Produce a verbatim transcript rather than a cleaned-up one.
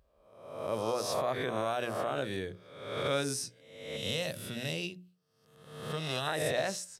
of what's fucking right in front of you. Because, yeah, for me, from the eye test,